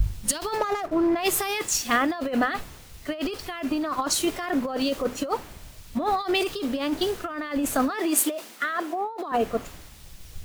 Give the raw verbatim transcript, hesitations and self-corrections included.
जब मलाई उन्नाइस सय छ्यानब्बे मा क्रेडिट कार्ड दिन अस्वीकार गरिएको थियो म अमेरिकी ब्याङ्किङ प्रणालीसँग रिसले आगो भएको थियो।